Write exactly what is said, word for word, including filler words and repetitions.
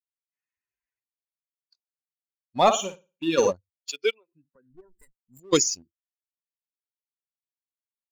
Маша пела четырнадцать поделков восемь.